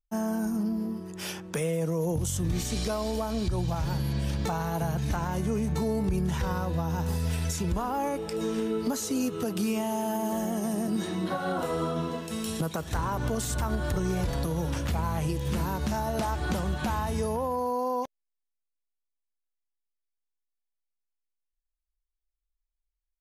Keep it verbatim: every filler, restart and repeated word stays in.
Pero sumisigaw ang gawa para tayo'y guminhawa. Si Mark, masipag yan. Natatapos ang proyekto kahit naka-lockdown tayo.